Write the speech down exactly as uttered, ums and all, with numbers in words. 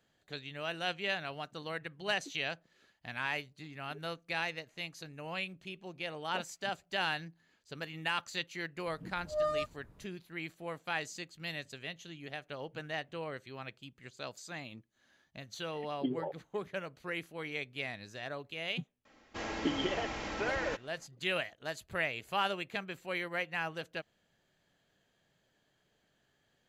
because, you know, I love you and I want the Lord to bless you. And I, you know, I'm the guy that thinks annoying people get a lot of stuff done. Somebody knocks at your door constantly for two, three, four, five, six minutes. Eventually, you have to open that door if you want to keep yourself sane. And so uh, we're we're gonna pray for you again. Is that okay? Yes, sir. Let's do it. Let's pray. Father, we come before you right now. Lift up.